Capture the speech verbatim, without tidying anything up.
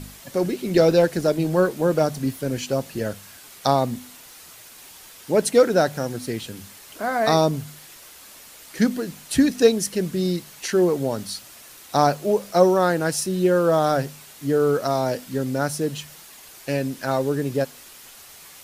So we can go there because, I mean, we're, we're about to be finished up here. Um, let's go to that conversation. All right. Um, Cooper, two things can be true at once. Uh, Orion, I see your uh, your uh, your message, and uh, we're going to get